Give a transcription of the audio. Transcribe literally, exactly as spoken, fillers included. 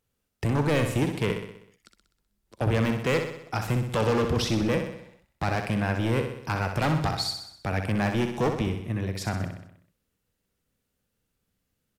Tengo que decir que obviamente hacen todo lo posible para que nadie haga trampas, para que nadie copie en el examen.